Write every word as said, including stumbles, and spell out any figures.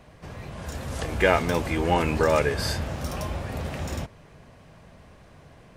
and Got Milky One brought us.